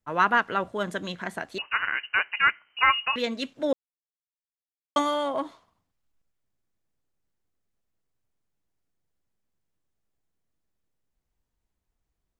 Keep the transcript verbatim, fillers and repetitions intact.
ว่าแบบเราควรจะมีภาษาที่เรียนญี่ปุ่นโอ้